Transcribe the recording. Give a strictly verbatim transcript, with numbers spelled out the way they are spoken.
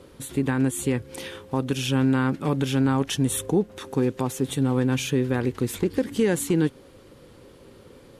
Danas je održana, održan naučni skup koji je posvećen ovoj našoj velikoj slikarki, a sinoć